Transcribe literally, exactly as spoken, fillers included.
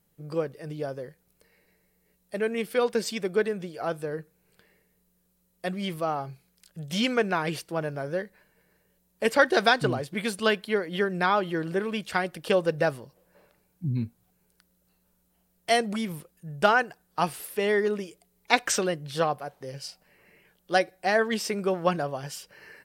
good in the other. And when we fail to see the good in the other, and we've uh, demonized one another, it's hard to evangelize mm-hmm. because like you're you're now you're literally trying to kill the devil. Mm-hmm. And we've done a fairly excellent job at this. Like every single one of us.